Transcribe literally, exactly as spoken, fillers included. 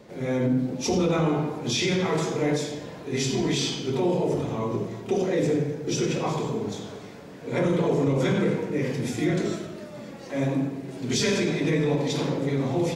Uh, zonder nou een zeer uitgebreid historisch betoog over te houden, toch even een stukje achtergrond. We hebben het over november negentien veertig en de bezetting in Nederland is dan ongeveer een half